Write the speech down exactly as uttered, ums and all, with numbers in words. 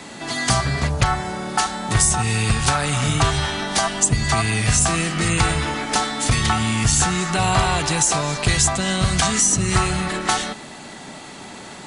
Você vai rir sem perceber. Felicidade é só questão de ser.